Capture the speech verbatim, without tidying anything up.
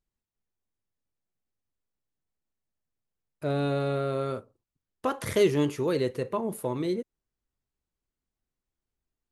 Euh, Pas très jeune, tu vois, il n'était pas enfant, mais il est-